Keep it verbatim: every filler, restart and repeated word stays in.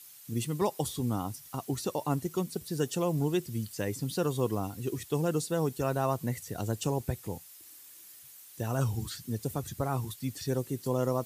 Když mi bylo osmnáct a už se o antikoncepci začalo mluvit více, jsem se rozhodla, že už tohle do svého těla dávat nechci a začalo peklo. To je ale hust, mně to fakt připadá hustý tři roky tolerovat